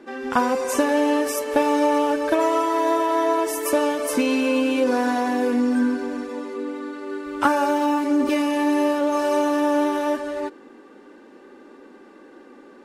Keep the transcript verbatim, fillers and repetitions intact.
A cesta k lásce cílem, anděle